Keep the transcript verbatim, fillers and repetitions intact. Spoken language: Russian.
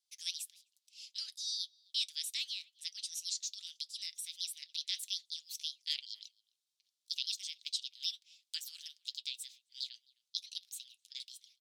договорились. Ну и это восстание закончилось лишь штурмом Пекина совместно британской и русской армиями. И, конечно же, очередным позорным для китайцев миром и контрибуциями туда же без них.